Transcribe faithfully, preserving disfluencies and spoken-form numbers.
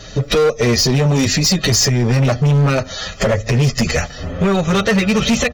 Esto eh, sería muy difícil que se den las mismas características. Nuevos brotes de virus Lisa